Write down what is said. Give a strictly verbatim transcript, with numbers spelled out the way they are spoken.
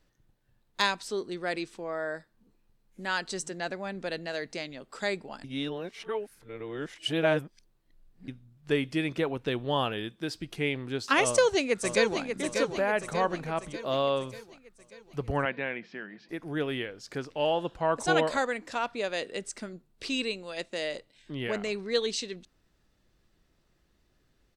absolutely ready for not just another one, but another Daniel Craig one. They didn't get what they wanted. This became just... I uh, still think it's a good one. It's, it's a, a bad carbon copy of the Bourne Identity series. It really is, because all the parkour... It's not a carbon copy of it. It's competing with it yeah. when they really should have...